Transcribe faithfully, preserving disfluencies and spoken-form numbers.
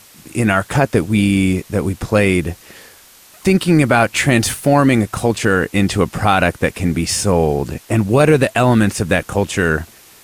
in our cut that we that we played, thinking about transforming a culture into a product that can be sold, and what are the elements of that culture